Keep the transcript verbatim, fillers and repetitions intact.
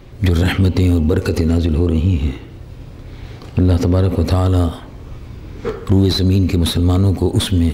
जो रहमतें और बरकतें नाजिल हो रही हैं, अल्लाह तबारक व तआला रूए ज़मीन के मुसलमानों को उसमें